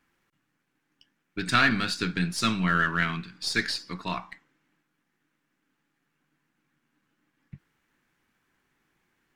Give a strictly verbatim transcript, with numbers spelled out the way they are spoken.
The time must have been somewhere around six o'clock.